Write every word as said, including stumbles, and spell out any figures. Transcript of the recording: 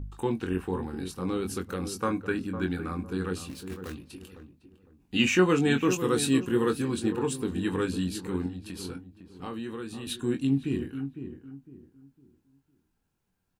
контрреформами становится константой и доминантой российской политики. Еще важнее то, что Россия превратилась не просто в евразийского метиса, а в Евразийскую империю.